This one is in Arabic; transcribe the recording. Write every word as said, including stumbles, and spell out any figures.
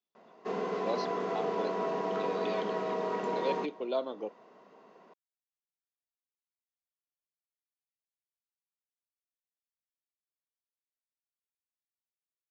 خلاص يعني الحاجات دي كلها انا جربتها.